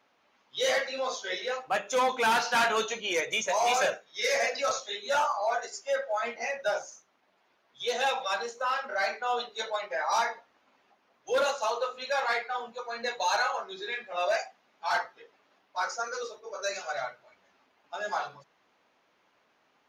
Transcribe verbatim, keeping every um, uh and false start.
ये है team Australia. बच्चों क्लास स्टार्ट हो चुकी है। जी सर। जी सर। ये है जी ऑस्ट्रेलिया और इसके पॉइंट है दस। ये है अफगानिस्तान, राइट नाउ इनके पॉइंट है आठ। वो रहा साउथ अफ्रीका, राइट नाउ उनके पॉइंट है बारह और न्यूजीलैंड खड़ा हुआ है आठ पे। पाकिस्तान का तो सबको पता है कि हमारे आठ पॉइंट है, हमें मालूम है।